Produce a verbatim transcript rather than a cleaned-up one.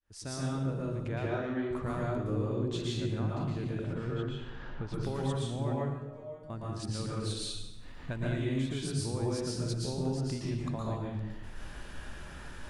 The sound of the gathering crowd below, which he had not heeded at first, was forced more on his notice, and the anxious voice of his old deacon calling,